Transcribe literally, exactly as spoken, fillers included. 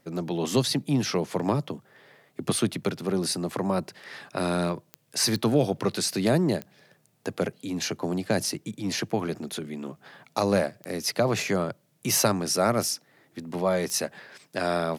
набуло зовсім іншого формату і, по суті, перетворилося на формат е, світового протистояння, тепер інша комунікація і інший погляд на цю війну. Але е, цікаво, що і саме зараз відбувається е,